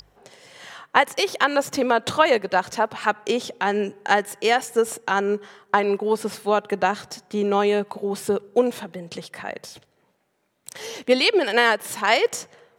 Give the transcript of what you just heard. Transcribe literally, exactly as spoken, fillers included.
Als ich an das Thema Treue gedacht habe, habe ich an, als erstes an ein großes Wort gedacht, die neue große Unverbindlichkeit. Wir leben in einer Zeit,